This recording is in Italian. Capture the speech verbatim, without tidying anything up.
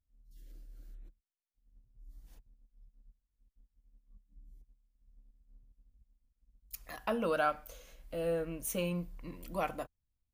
Allora, ehm, se in- guarda.